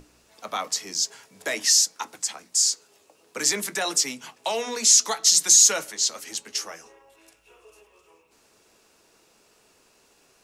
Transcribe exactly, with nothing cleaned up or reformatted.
about his base appetites. But his infidelity only scratches the surface of his betrayal.